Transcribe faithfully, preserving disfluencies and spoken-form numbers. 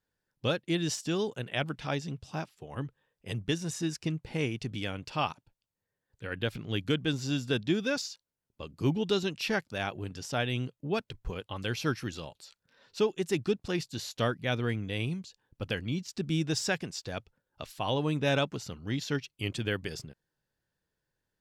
But it is still an advertising platform, and businesses can pay to be on top. There are definitely good businesses that do this, but Google doesn't check that when deciding what to put on their search results. So it's a good place to start gathering names, but there needs to be the second step of following that up with some research into their business.